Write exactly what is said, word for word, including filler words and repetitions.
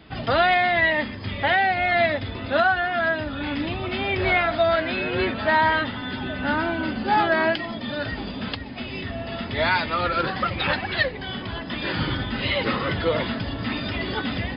Oi, ei, oh, menininha bonita. Yeah, no, no, no. Oh my God.